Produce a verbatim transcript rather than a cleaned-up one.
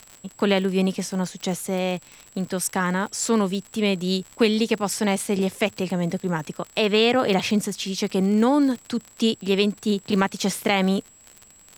con le alluvioni che sono successe in Toscana sono vittime di quelli che possono essere gli effetti del cambiamento climatico. È vero, e la scienza ci dice che non tutti gli eventi climatici estremi